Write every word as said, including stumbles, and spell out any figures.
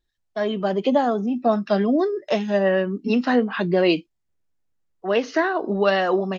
طيب بعد كده عاوزين بنطلون آه، ينفع للمحجبات، واسع و... وما